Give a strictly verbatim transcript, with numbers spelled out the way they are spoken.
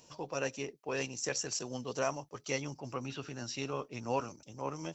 para que pueda iniciarse el segundo tramo, porque hay un compromiso financiero enorme, enorme